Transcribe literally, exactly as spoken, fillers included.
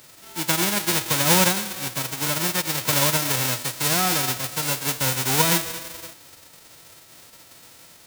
y también a quienes colaboran, y particularmente a quienes colaboran desde la sociedad, la agrupación de atletas del Uruguay,